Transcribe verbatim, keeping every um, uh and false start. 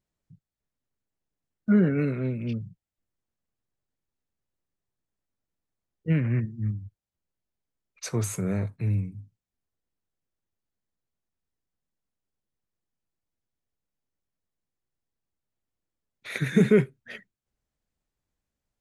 うんうんうんうん。うんうんうん。そうっすね。うん。